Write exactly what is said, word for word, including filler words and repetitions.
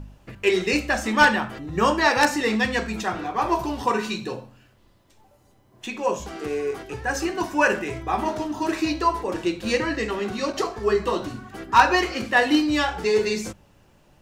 El de esta semana. No me hagas el engaña pichanga. Vamos con Jorgito. Chicos, eh, está siendo fuerte. Vamos con Jorgito porque quiero el de noventa y ocho o el Toti. A ver esta línea de... de...